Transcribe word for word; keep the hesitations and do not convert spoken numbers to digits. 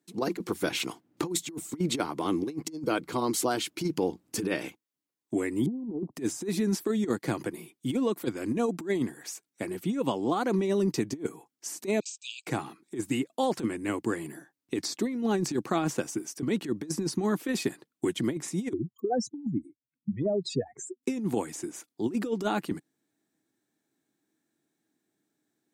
like a professional. Post your free job on linkedin.com slash people today. When you make decisions for your company, you look for the no-brainers. And if you have a lot of mailing to do, Stamps dot com is the ultimate no-brainer. It streamlines your processes to make your business more efficient, which makes you less busy. Mail checks, invoices, legal documents.